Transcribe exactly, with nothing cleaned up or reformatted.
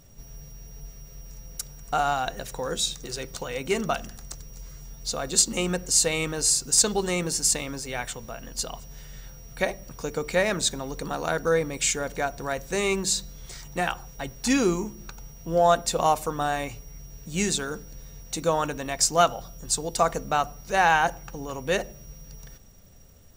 uh, of course, is a play again button. So I just name it the same as, the symbol name is the same as the actual button itself. Okay, click OK. I'm just going to look at my library, make sure I've got the right things. Now, I do want to offer my user to go on to the next level. And so we'll talk about that a little bit.